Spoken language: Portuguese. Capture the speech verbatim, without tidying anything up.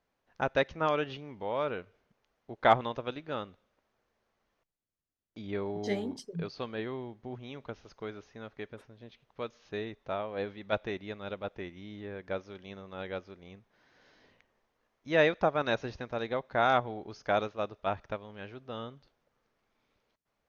Até que na hora de ir embora, o carro não tava ligando. E eu, Gente, eu sou meio burrinho com essas coisas assim, né? Eu fiquei pensando, gente, o que que pode ser e tal. Aí eu vi bateria, não era bateria, gasolina, não era gasolina. E aí eu tava nessa de tentar ligar o carro, os caras lá do parque estavam me ajudando.